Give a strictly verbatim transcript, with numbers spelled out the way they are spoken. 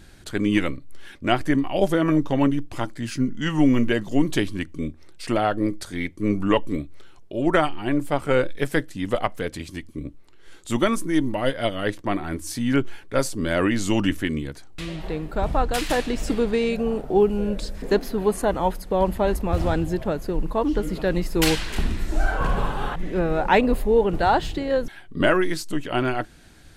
trainieren. Nach dem Aufwärmen kommen die praktischen Übungen der Grundtechniken, Schlagen, Treten, Blocken oder einfache, effektive Abwehrtechniken. So ganz nebenbei erreicht man ein Ziel, das Mary so definiert. Den Körper ganzheitlich zu bewegen und Selbstbewusstsein aufzubauen, falls mal so eine Situation kommt, dass ich da nicht so äh, eingefroren dastehe. Mary ist durch eine